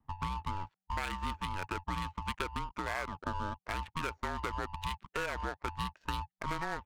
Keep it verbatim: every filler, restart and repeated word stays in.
vídeo, mas enfim, até por isso fica bem claro como a inspiração da Mobb Dick é a nossa Dixie, a menor